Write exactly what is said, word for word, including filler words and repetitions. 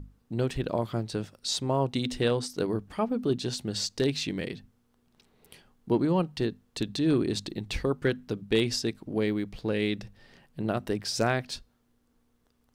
notate all kinds of small details that were probably just mistakes you made. What we wanted to do is to interpret the basic way we played and not the exact